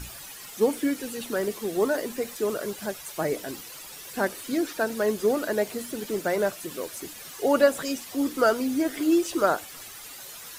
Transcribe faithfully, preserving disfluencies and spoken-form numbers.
So fühlte sich meine Corona-Infektion an Tag zwei an. Tag vier stand mein Sohn an der Kiste mit den Weihnachtsgewürzen. »Oh, das riecht gut, Mami, hier riech mal!«